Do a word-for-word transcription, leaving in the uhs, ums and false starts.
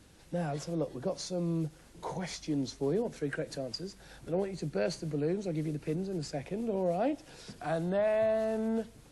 Now, let's have a look. We've got some questions for you, three correct answers. Then I want you to burst the balloons. I'll give you the pins in a second, all right? And then